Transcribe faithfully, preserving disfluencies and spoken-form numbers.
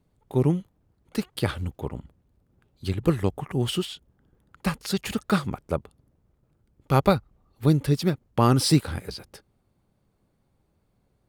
کوٚرُم تہٕ کیاہ نہٕ کوٚرُم ییٚلہ بہٕ لۄکٹ اوسُس تتھ سۭتۍ چھُنہٕ کانٛہہ مطلب۔ پاپا وۄنۍ تھٲوۍژٕ مےٚ پانسٕے کانہہ عزتھ۔